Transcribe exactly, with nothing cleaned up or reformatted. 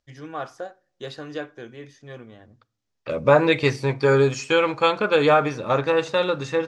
gücüm varsa yaşanacaktır diye düşünüyorum yani. Ya ben de kesinlikle öyle düşünüyorum kanka da ya biz arkadaşlarla dışarı